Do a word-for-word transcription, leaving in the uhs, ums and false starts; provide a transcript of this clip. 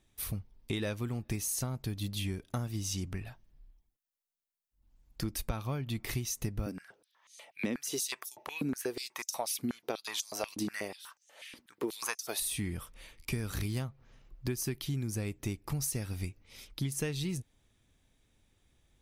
fond et la volonté sainte du Dieu invisible. Toute parole du Christ est bonne. Même si ces propos nous avaient été transmis par des gens ordinaires, nous pouvons être sûrs que rien de ce qui nous a été conservé, qu'il s'agisse